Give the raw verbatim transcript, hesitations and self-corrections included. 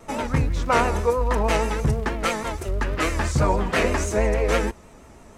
Reach my goal, so they say.